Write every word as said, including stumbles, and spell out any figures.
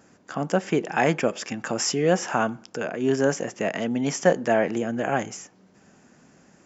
Counterfeit eye drops can cause serious harm to users as they are administered directly on the eyes